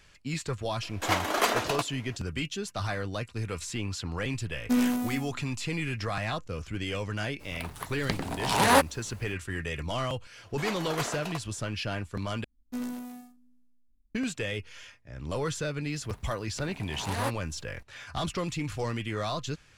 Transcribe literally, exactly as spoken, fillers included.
East of Washington, the closer you get to the beaches, the higher likelihood of seeing some rain today. We will continue to dry out, though, through the overnight, and clearing conditions anticipated for your day tomorrow. We'll be in the lower seventies with sunshine from Monday, Tuesday, and lower seventies with partly sunny conditions on Wednesday. I'm Storm Team four meteorologist